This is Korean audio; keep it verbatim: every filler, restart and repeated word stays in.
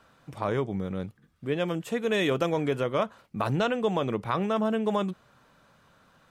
봐요 보면은. 왜냐하면 최근에 여당 관계자가 만나는 것만으로 방남하는 것만으로